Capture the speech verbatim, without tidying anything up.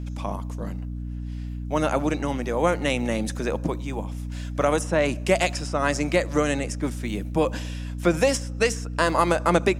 park run. One that I wouldn't normally do. I won't name names because it'll put you off. But I would say get exercising, get running, it's good for you. But for this, this um, I'm, a, I'm a big